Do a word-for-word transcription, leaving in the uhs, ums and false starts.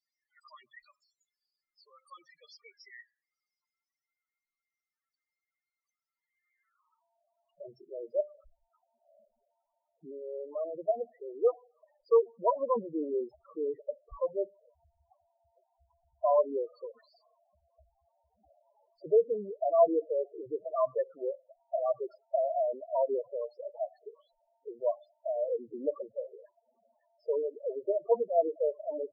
you're going to pick up. So I'm going to pick up scripts here. Thank you, guys. So what we're going to do is create a public audio source. So basically, an audio source is just an object with an object, uh, an audio source attached to it, is what uh, we'll be looking for here. So as a public audio source, I'm going to